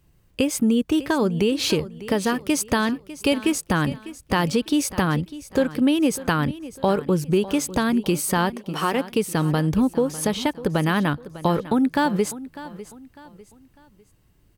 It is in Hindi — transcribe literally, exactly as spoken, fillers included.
इस नीति का उद्देश्य कज़ाकिस्तान, किर्गिस्तान, ताजिकिस्तान, तुर्कमेनिस्तान और उज़्बेकिस्तान के साथ भारत के संबंधों को सशक्त बनाना और उनका विस्तार